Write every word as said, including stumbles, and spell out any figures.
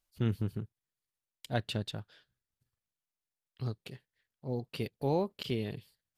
हुँ, हुँ, हुँ। अच्छा, अच्छा। Okay, okay, okay.